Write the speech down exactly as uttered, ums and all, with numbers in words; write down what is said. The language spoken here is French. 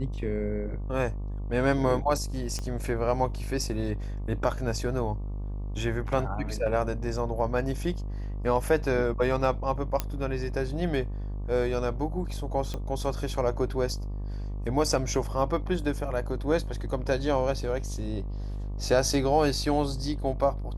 Euh... Ouais, mais même euh, moi, ce qui, ce qui me fait vraiment kiffer, c'est les, les parcs nationaux. Hein. J'ai vu plein de Ah trucs, oui. ça a l'air d'être des endroits magnifiques. Et en fait, euh, bah, il y en a un peu partout dans les États-Unis, mais euh, il y en a beaucoup qui sont cons- concentrés sur la côte ouest. Et moi, ça me chaufferait un peu plus de faire la côte ouest, parce que comme tu as dit, en vrai, c'est vrai que c'est c'est assez grand. Et si on se dit qu'on part pour